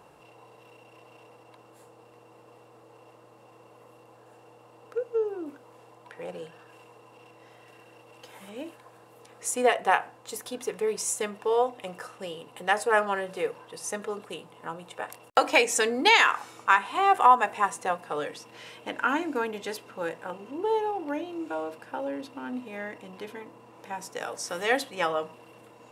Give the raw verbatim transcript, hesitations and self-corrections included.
Woo, pretty. Okay. See that? That just keeps it very simple and clean. And that's what I want to do. Just simple and clean. And I'll meet you back. Okay, so now I have all my pastel colors. And I'm going to just put a little rainbow of colors on here in different pastels. So there's the yellow.